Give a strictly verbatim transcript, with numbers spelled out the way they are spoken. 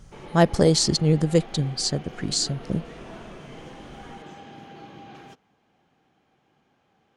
My place is near the victim, said the priest simply.